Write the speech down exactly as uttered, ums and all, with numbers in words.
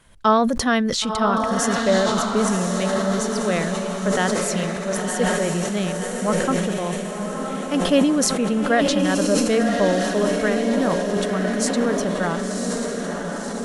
All the time that she talked, Missus Barrett was busy in making Missus Ware, for that it seemed was the sick lady's name, more comfortable. And Katy was feeding Gretchen out of a big bowl full of brandy milk which one of the stewards had brought.